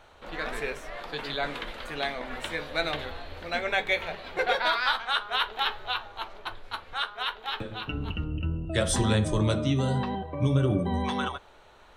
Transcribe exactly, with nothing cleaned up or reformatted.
Fíjate, así es. Soy chilango. Chilango, bueno, una, una queja. Cápsula informativa número uno.